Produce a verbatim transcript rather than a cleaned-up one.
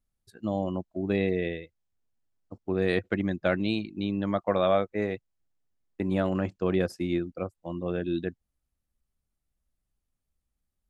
no, no pude, no pude experimentar ni, ni no me acordaba que tenía una historia así, un trasfondo del, del